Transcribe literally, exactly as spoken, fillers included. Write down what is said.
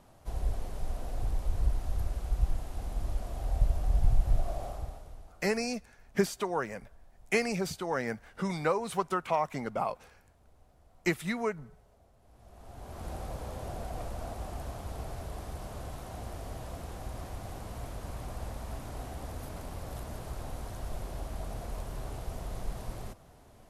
Any historian, any historian who knows what they're talking about, if you would